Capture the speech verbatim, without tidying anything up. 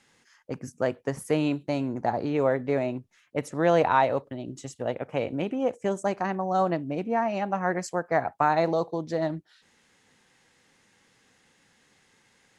ex- like the same thing that you are doing, it's really eye-opening. Just be like, okay, maybe it feels like I'm alone, and maybe I am the hardest worker at my local gym.